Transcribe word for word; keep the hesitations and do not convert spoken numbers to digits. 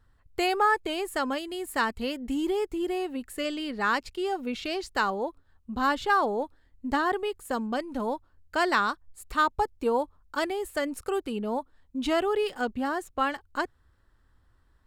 તેમાં તે સમયની સાથે ધીરે ધીરે વિકસેલી રાજકીય વિશેષતાઓ, ભાષાઓ, ધાર્મિક સંબંધો, કલા, સ્થાપત્યો અને સંસ્કૃતિનો જરૂરી અભ્યાસ પણ અત